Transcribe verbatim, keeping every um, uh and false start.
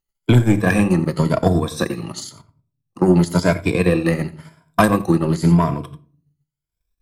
Lyhyitä hengenvetoja ohuessa ilmassa. Ruumista särki edelleen, aivan kuin olisin maannut